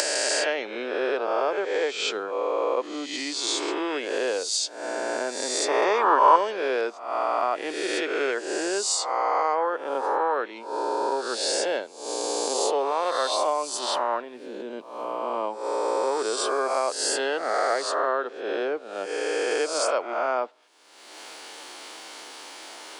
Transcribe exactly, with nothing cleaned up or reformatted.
another picture of who Jesus really is. And today we're dealing with, uh, in particular, His power and authority over sin. So a lot of our songs this morning, if you didn't uh, notice, are about sin, Christ's power to forgive, and the forgiveness that we have